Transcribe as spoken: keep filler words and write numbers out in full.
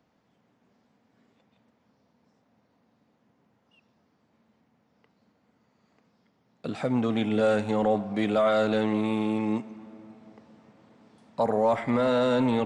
الحمد لله رب العالمين الرحمن